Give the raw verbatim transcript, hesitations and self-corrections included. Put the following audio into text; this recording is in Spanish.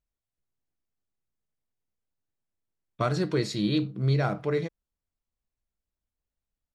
Parce, pues sí, mira, por ejemplo,